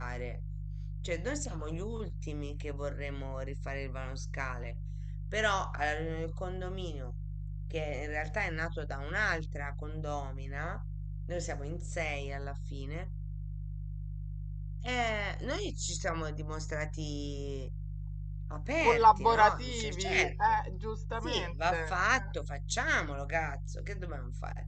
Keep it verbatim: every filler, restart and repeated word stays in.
fare. Cioè, noi siamo gli ultimi che vorremmo rifare il vanoscale, però allora, il condominio, che in realtà è nato da un'altra condomina, noi siamo in sei alla fine, e noi ci siamo dimostrati aperti, no? Dice, Collaborativi, certo, eh, sì, va giustamente. fatto, facciamolo, cazzo, che dobbiamo fare?